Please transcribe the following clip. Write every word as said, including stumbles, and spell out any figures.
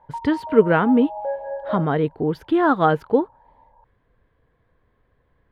masters programme میں ہمارے course کے آغاز کو